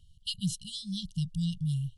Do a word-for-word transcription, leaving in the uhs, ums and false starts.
It was Cal Luck that brought me.